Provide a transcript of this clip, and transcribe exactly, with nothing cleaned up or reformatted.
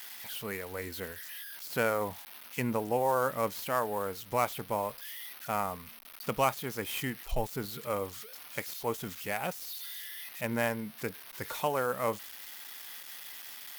actually a laser. So in the lore of Star Wars, Blaster Bolt, um, the blasters, they shoot pulses of explosive gas, and then the, the color of